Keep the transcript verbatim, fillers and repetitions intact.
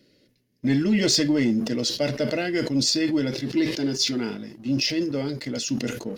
Nel luglio seguente lo Sparta Praga consegue la tripletta nazionale, vincendo anche la Supercoppa.